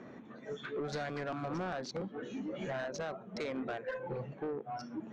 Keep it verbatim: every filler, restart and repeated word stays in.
uzanyura mu mazi ntazagutembana, ni ko